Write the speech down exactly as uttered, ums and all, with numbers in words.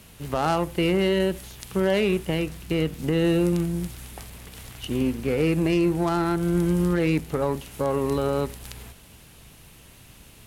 Vault it, pray take it down. She gave me one reproachful look.